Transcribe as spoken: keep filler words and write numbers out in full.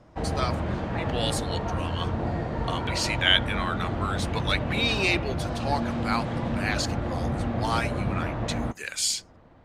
stuff, people also love drama. Um, we see that in our numbers. But, like, being able to talk about the basketball is why you and I do this.